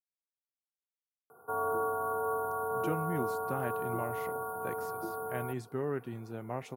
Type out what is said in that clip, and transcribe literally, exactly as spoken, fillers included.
John Mills died in Marshall, Texas, and is buried in the Marshall